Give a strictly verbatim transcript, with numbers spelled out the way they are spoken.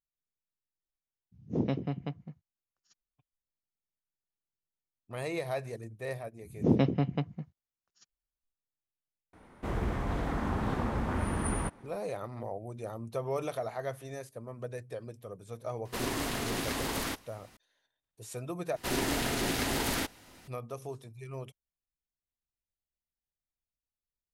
ما هي هاديه الانتايه هاديه كده. لا يا عم موجود يا عم. طب اقول لك على حاجه، في ناس كمان بدات تعمل ترابيزات قهوه كده في الصندوق ده، كنت شفتها. الصندوق بتاع تنضفه وتدهنه وت-